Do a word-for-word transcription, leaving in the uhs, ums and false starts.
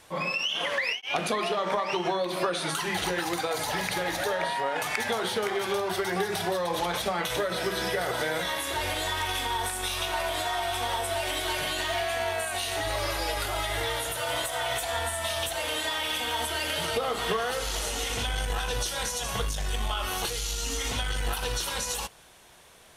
I told you I brought the world's freshest D J with us, D J Fresh, right? He's gonna show you a little bit of his world one time. Fresh, what you got, man? What's up, Fresh? You can learn how to dress just by checking my face. You can learn how to dress.